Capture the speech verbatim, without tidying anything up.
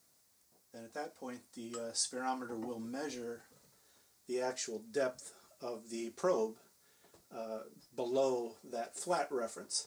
then at that point the uh, spherometer will measure the actual depth of the probe uh, below that flat reference.